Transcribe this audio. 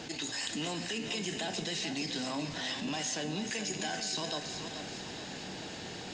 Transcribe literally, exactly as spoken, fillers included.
Não tem candidato definido, não, mas sai um candidato só da